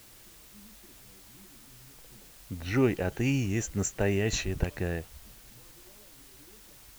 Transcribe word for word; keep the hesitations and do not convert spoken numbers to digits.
джой а ты и есть настоящая такая